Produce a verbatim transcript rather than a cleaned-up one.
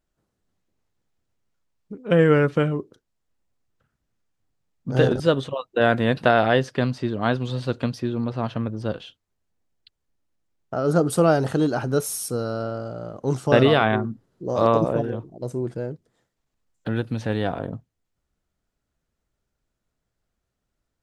ايوه انا فاهم. انت آه، بتزهق بسرعة ازاي؟ يعني انت عايز كام سيزون؟ عايز مسلسل كام سيزون مثلا عشان ما تزهقش؟ ازهق بسرعه يعني، خلي الاحداث اون فاير على سريعة طول. يعني. اون اه فاير ايوه. على طول، فاهم. الريتم سريع ايوه.